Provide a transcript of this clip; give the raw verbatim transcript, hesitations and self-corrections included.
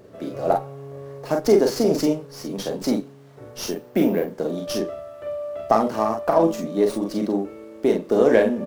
彼得了，他借着信心行神迹，使病人得医治。当他高举耶稣基督，便得人